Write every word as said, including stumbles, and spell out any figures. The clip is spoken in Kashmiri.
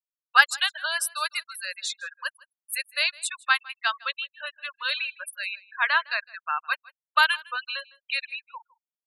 बच्चन ٲس توتہِ گزارش کٔرمٕژ زِ تٔمۍ چھُ پننہِ کمپنی خٲطرٕ مٲلی وسائل کھڑا کرنہٕ باپتھ پنُن بنگلہٕ گِروی تھوٚومُت۔